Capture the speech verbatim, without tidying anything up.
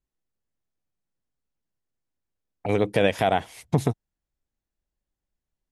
Algo que dejara.